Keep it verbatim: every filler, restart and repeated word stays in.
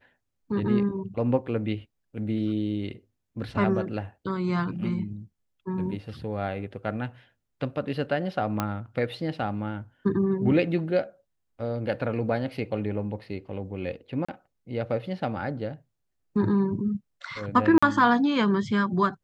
Jadi Mm-mm. Lombok lebih lebih bersahabat Fam- lah. Oh iya, lebih. Mm-mm. Mm, Lebih sesuai gitu karena tempat wisatanya sama, vibes-nya sama. mm-mm. Bule juga eh, nggak terlalu banyak sih kalau di Lombok sih kalau bule. Cuma ya vibes-nya sama aja. Mm-mm. Eh, Tapi Dan masalahnya ya Mas ya, buat